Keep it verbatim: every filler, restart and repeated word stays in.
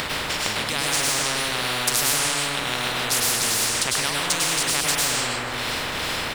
You guys, this is technology is